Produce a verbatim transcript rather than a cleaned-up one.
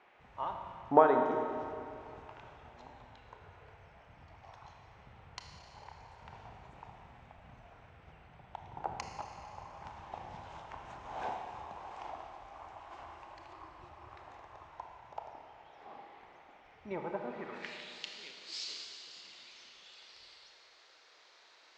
А? Маленький. Не, фотографируй.